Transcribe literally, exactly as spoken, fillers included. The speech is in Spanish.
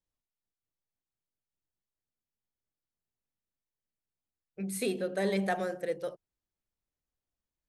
Sí, total, estamos entre todos.